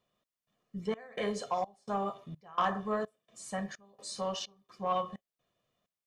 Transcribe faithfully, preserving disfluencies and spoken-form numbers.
There is also Dodworth Central Social Club.